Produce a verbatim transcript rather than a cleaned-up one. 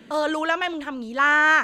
เออรู้แล้วทำไมมึงทำงี้ล่ะ